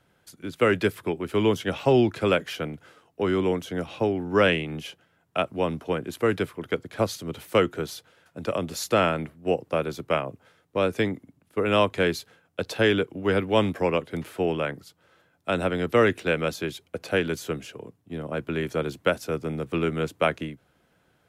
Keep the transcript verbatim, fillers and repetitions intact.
It's very difficult. If you're launching a whole collection or you're launching a whole range at one point, it's very difficult to get the customer to focus and to understand what that is about. But I think, for in our case, a tailored, we had one product in four lengths, and having a very clear message, a tailored swim short. You know, I believe that is better than the voluminous, baggy